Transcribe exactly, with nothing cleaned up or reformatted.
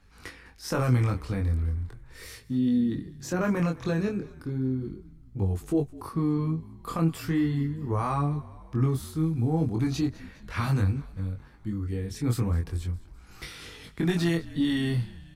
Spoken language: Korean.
사라 맥락클랜의 노래입니다. 이 사라 맥락클랜은 그 뭐 포크, 컨트리, 락, 블루스 뭐 뭐든지 다 하는 미국의 싱어송라이터죠. 근데 이제 이